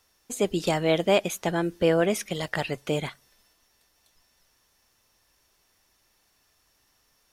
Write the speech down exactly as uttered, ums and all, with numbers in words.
Las calles de Villaverde estaban peores que la carretera.